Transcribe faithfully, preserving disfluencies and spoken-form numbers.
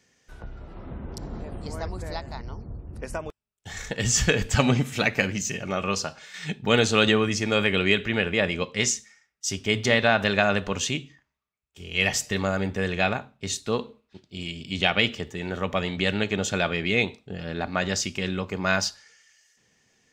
Y está muy flaca, ¿no? Está muy... Está muy flaca, dice Ana Rosa. Bueno, eso lo llevo diciendo desde que lo vi el primer día. Digo, es... Si Kate ya era delgada de por sí, que era extremadamente delgada, esto... Y, y ya veis que tiene ropa de invierno y que no se la ve bien. Eh, las mallas sí que es lo que más...